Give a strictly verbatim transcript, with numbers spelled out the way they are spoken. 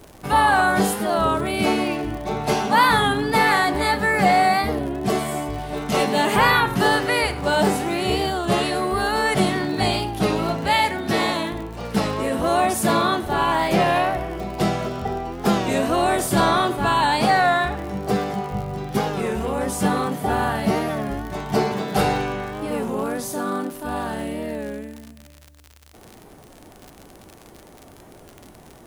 For a story, one that never ends. If the half of it was real, it wouldn't make you a better man. Your horse on fire, your horse on fire, your horse on fire, your horse on fire.